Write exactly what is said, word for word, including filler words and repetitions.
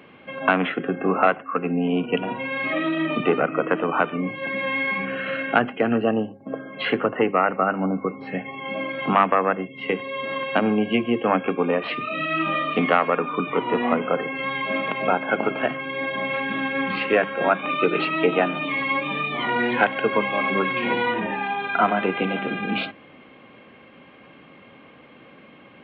আমি শুধু দু হাত ভরে নিয়েই গেলাম, দেবার কথা তো ভাবিনি। আজ কেন জানি সে কথাই বারবার মনে পড়ছে। মা বাবার ইচ্ছে আমি নিজে গিয়ে তোমাকে বলে আসি, কিন্তু আবারও ভুল করতে ভয় করে। বাধা কোথায় সে আর তোমার থেকে বেশি কে জানে। স্বার্থপর মন বলছে আমার এদিনে তুমি